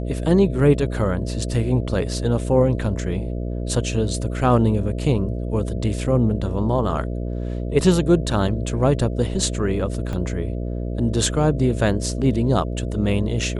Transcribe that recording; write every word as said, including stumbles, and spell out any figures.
If any great occurrence is taking place in a foreign country, such as the crowning of a king or the dethronement of a monarch, it is a good time to write up the history of the country and describe the events leading up to the main issue.